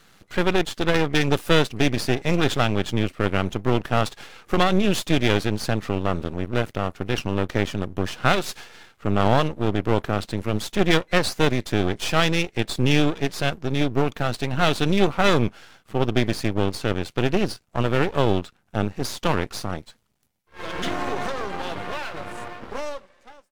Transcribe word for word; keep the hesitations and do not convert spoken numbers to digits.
Privileged today of being the first B B C English language news programme to broadcast from our new studios in central London. We've left our traditional location at Bush House. From now on, we'll be broadcasting from Studio S thirty-two. It's shiny, it's new, it's at the new broadcasting house, a new home for the B B C World Service, but it is on a very old and historic site.